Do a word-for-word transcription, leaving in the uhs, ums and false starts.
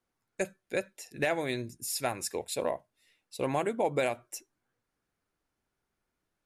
öppet. Det här var ju en svensk också då. Så de hade ju bara börjat